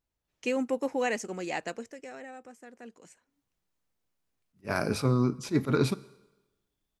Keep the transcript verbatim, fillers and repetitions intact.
Que un poco jugar eso, como ya, te apuesto que ahora va a pasar tal cosa. Ya, eso, sí, pero eso